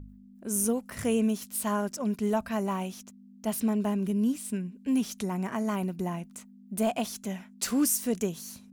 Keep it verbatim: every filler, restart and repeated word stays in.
So cremig, zart und locker leicht, dass man beim Genießen nicht lange alleine bleibt. Der echte Tu's für dich.